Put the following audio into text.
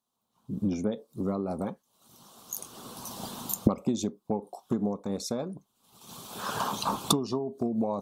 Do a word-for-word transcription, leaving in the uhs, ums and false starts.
je vais vers l'avant. Remarquez, je n'ai pas coupé mon tincelle. Toujours pour bâtir